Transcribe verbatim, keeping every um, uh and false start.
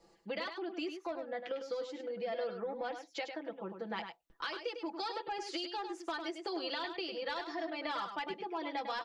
విడాకులు తీసుకోనున్నట్లు సోషల్ మీడియాలో రూమర్స్ చక్కర్లు కొడుతున్నాయి. అయితే పుకార్లపై శ్రీకాంత్ స్పందిస్తూ ఇలాంటి నిరాధారమైన పనికిమాలిన